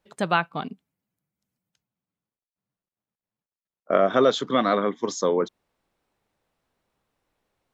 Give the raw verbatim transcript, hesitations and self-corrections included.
تبعكم. هلا شكرا على هالفرصة.